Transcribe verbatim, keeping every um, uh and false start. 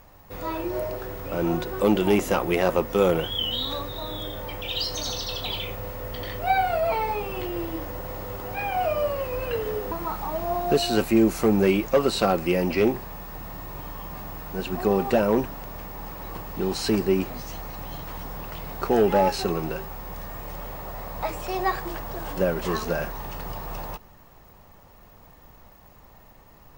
And underneath that we have a burner. This is a view from the other side of the engine. As we go down, you'll see the cold air cylinder. There it is there.